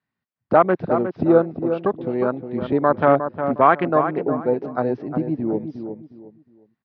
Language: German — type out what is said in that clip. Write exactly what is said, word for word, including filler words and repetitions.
Damit reduzieren und strukturieren die Schemata die wahrgenommene Umwelt eines Individuums.